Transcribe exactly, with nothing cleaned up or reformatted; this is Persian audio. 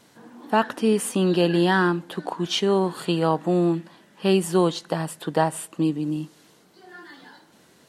وقتی سینگلیم تو کوچه و خیابون هی زوج دست تو دست میبینی.